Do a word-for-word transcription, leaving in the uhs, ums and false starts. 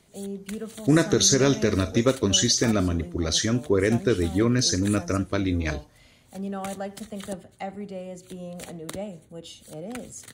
Una tercera alternativa consiste en la manipulación coherente de iones en una trampa lineal.